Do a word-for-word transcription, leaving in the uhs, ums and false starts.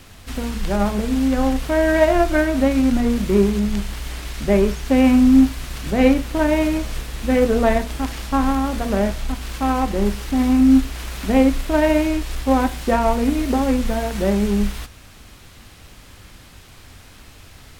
So jolly, oh, wherever they may be, they sing, they play, they laugh, ha ha, they laugh, ha ha, they sing, they play, what jolly boys are they.